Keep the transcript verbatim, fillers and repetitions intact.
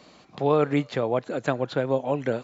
poor rich or what whatsoever all the